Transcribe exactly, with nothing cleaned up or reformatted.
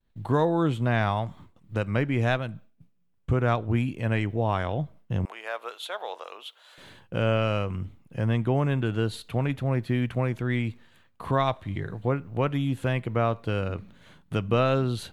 growers now that maybe haven't put out wheat in a while, and we have uh, several of those, um, and then going into this twenty twenty-two twenty-three crop year, what what do you think about the the buzz